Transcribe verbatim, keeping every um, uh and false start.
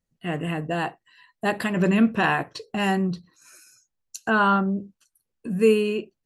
had had that that kind of an impact. And um, the